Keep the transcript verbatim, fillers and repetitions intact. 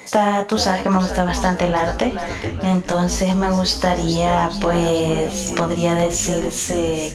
Está, tú sabes que me gusta bastante el arte, entonces me gustaría, pues, podría decirse